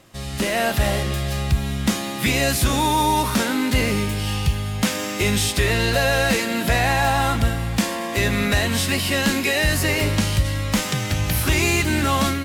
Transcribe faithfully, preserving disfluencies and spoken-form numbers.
Der Welt. Wir suchen dich in Stille, in Wärme, im menschlichen Gesicht. Frieden und